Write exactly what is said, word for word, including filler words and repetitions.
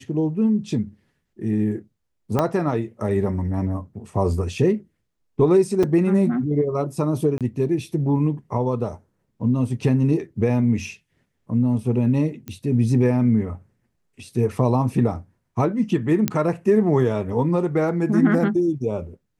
meşgul olduğum için e, zaten ay ayıramam yani fazla şey. Dolayısıyla Hı beni ne hı. görüyorlardı sana söyledikleri işte burnu havada. Ondan sonra kendini beğenmiş. Ondan sonra ne işte bizi beğenmiyor. İşte falan filan. Halbuki benim karakterim o yani. Onları Hı beğenmediğimden hı. değil yani.